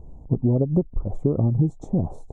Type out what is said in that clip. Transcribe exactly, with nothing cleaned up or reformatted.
but what of the pressure on his chest?